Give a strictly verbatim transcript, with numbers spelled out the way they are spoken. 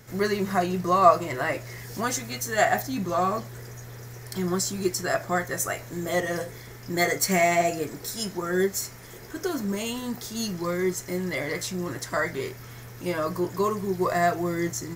really how you blog. And like once you get to that, after you blog, and once you get to that part that's like meta, meta tag and keywords, put those main keywords in there that you want to target. You know, go, go to Google AdWords and